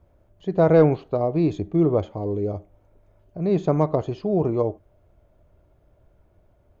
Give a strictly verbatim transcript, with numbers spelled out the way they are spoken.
Sitä reunustaa viisi pylväshallia ja niissä makasi suuri joukko